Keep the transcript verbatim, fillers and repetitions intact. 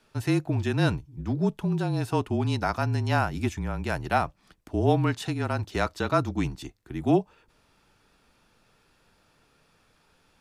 세액공제는 누구 통장에서 돈이 나갔느냐 이게 중요한 게 아니라 보험을 체결한 계약자가 누구인지, 그리고